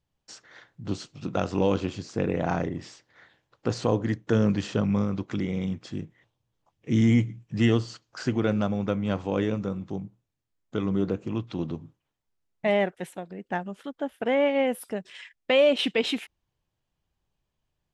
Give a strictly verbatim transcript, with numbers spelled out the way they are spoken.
dos, das lojas de cereais, o pessoal gritando e chamando o cliente, e de eu segurando na mão da minha avó e andando por- pelo meio daquilo tudo. Era, o pessoal gritava fruta fresca, peixe, peixe